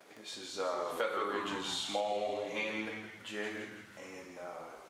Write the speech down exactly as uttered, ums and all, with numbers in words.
This is uh, Feather Ridge's small hand jig, and uh,